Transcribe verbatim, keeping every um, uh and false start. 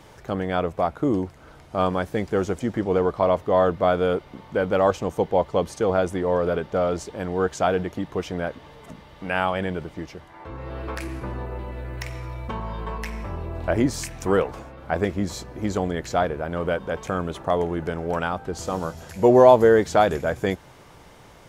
coming out of Baku. Um, I think there's a few people that were caught off guard by the that, that Arsenal Football Club still has the aura that it does, and we're excited to keep pushing that now and into the future. Uh, he's thrilled. I think he's he's only excited. I know that that term has probably been worn out this summer, but we're all very excited. I think